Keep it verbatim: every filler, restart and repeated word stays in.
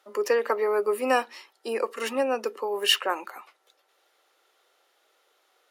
butelka białego wina i opróżniona do połowy szklanka.